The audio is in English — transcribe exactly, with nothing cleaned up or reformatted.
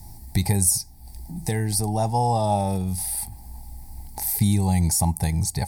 because there's a level of feeling something's different.